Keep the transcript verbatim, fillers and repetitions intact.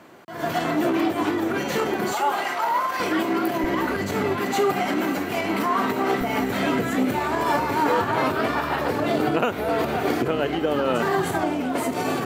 刚才遇到了。